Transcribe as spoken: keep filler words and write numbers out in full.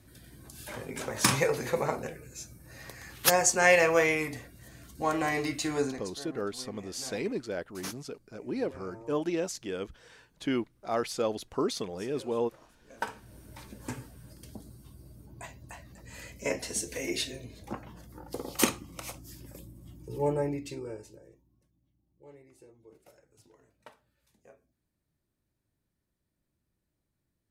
Trying to get my scale to come out. There it is. Last night I weighed one ninety-two as an posted are some of the same exact reasons that, that we have heard L D S give to ourselves personally as well. Anticipation. It was one ninety-two last night. one eighty-seven point five this morning.